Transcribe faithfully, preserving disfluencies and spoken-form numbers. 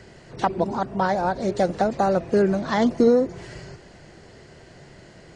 tập bằng ọt bài ọt ấy chẳng tới ta là tiêu nâng ái cứ